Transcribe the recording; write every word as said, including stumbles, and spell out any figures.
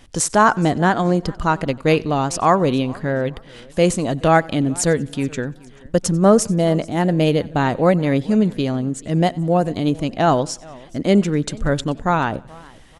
To stop meant not only to pocket a great loss already incurred, facing a dark and uncertain future, but to most men animated by ordinary human feelings, it meant more than anything else, an injury to personal pride.